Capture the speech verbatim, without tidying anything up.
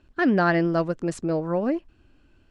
I'm not in love with Miss Milroy."